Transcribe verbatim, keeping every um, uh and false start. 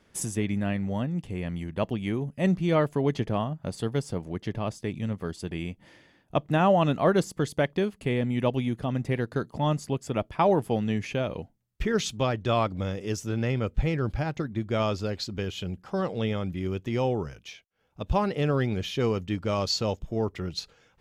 This is eighty-nine point one K M U W, N P R for Wichita, a service of Wichita State University. Up now on An Artist's Perspective, K M U W commentator Kurt Klontz looks at a powerful new show. Pierced by Dogma is the name of painter Patrick Dugas' exhibition currently on view at the Ulrich. Upon entering the show of Dugas' self-portraits,